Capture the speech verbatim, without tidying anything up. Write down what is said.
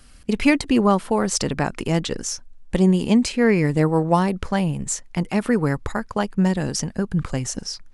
It appeared to be well forested about the edges, but in the interior there were wide plains and everywhere park-like meadows and open places.